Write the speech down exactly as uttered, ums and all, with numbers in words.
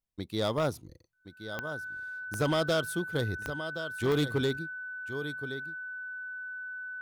کی آواز میں کی آواز میں زمادار سوکھ رہے تھے، زمادار چوری کھلے گی چوری کھلے گی